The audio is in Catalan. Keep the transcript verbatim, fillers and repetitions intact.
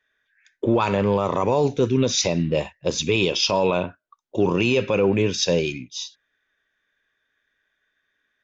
Quan en la revolta d'una senda es veia sola, corria per a unir-se a ells.